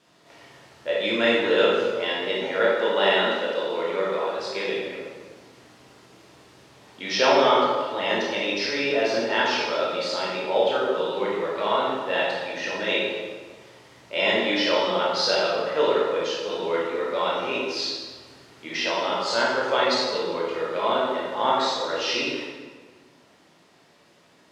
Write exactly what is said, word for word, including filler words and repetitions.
that you may live and inherit the land that the Lord your God is giving you. You shall not plant any tree as an Asherah beside the altar of the Lord your God that you shall make. And you shall not set up a pillar which the Lord your God hates. You shall not sacrifice to the Lord your God an ox or a sheep,